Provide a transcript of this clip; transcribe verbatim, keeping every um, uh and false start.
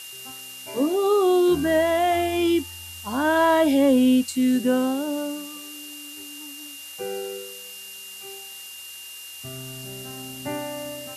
Oh, babe, I hate to go.